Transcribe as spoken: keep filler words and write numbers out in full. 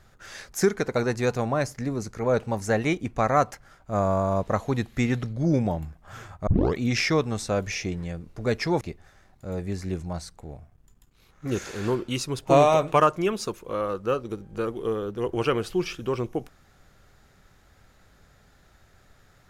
Цирк — это когда девятого мая стыдливо закрывают мавзолей, и парад э, проходит перед ГУМом. И еще одно сообщение. Пугачевки э, везли в Москву. Нет, ну если мы вспомним а... парад немцев, э, да, да, уважаемый слушатель должен помнить.